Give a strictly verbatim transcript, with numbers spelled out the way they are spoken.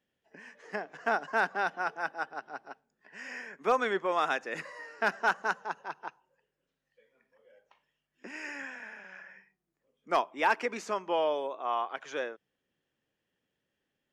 Veľmi mi pomáhate. No, ja keby som bol uh, akože